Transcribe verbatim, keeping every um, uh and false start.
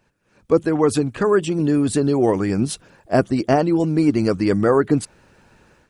But there was encouraging news in New Orleans at the annual meeting of the American